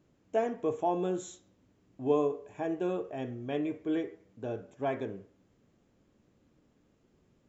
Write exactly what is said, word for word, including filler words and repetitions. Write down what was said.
ten performers will handle and manipulate the dragon